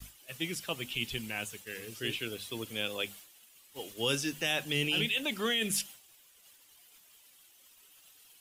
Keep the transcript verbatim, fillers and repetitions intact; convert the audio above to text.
I think it's called the K-Tin Massacre. I'm pretty it? sure they're still looking at it like, what was it that many? I mean, in the grand...